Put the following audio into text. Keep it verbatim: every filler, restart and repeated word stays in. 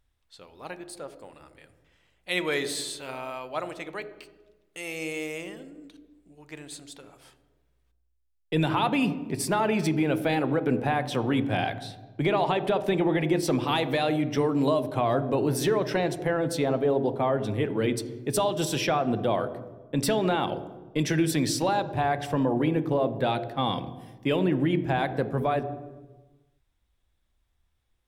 So a lot of good stuff going on, man. Anyways, uh, why don't we take a break and we'll get into some stuff. In the hobby, it's not easy being a fan of ripping packs or repacks. We get all hyped up thinking we're going to get some high-value Jordan Love card, but with zero transparency on available cards and hit rates, it's all just a shot in the dark. Until now, introducing slab packs from arena club dot com, the only repack that provides...